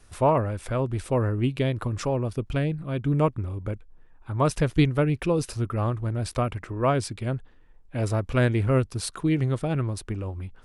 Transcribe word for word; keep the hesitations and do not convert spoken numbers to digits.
How far I fell before I regained control of the plane, I do not know, but I must have been very close to the ground when I started to rise again, as I plainly heard the squealing of animals below me.